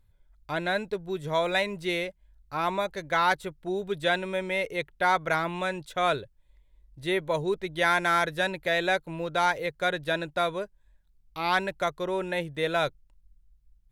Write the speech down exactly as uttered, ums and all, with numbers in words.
अनन्त बुझओलनि जे आमक गाछ पूब जन्ममे एकटा ब्राह्मण छल, जे बहुत ज्ञानार्जन कयलक मुदा एकर जनतब आन ककरो नहि देलक।